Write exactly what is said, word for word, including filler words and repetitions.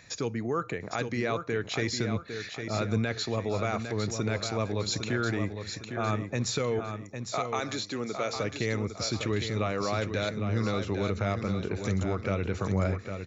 still be working. Still I'd be, be out there chasing, out there chasing uh, the next level of affluence, the next level of security. Um, and so, um, and so I'm just doing the best I can with the situation that I arrived at, and who knows what would have happened if things worked out a different way.